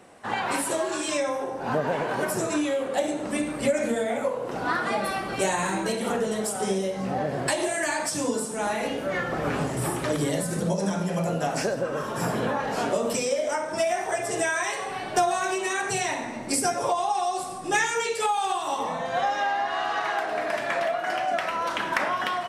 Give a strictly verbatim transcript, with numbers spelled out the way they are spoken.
It's only you. It's only you. Ay, you're a girl? Yeah, thank you for the lipstick. Ay, you're Rachus, right? Oh yes, gusto mo ko namin yung matanda. Okay, our player for tonight, tawagin natin, isang host, Mariko!